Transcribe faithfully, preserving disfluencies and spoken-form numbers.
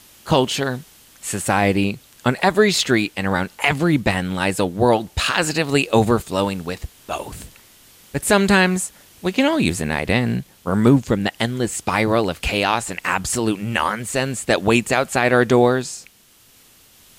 culture, society. On every street and around every bend lies a world positively overflowing with both. But sometimes, we can all use a night in, removed from the endless spiral of chaos and absolute nonsense that waits outside our doors.